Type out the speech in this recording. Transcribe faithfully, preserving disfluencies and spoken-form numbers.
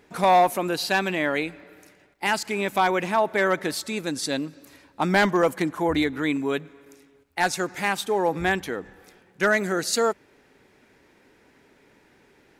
Call from the seminary asking if I would help Erica Stevenson, a member of Concordia Greenwood, as her pastoral mentor during her service.